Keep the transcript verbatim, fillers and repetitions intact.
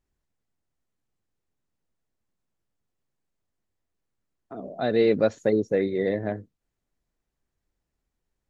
अरे बस सही सही है।